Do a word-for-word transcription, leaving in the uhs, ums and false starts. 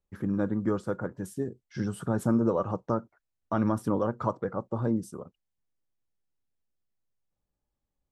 filmlerin görsel kalitesi Jujutsu Kaisen'de de var. Hatta animasyon olarak kat be kat daha iyisi var.